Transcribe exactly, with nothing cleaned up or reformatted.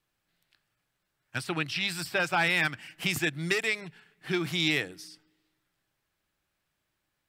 And so when Jesus says, I am, he's admitting who he is.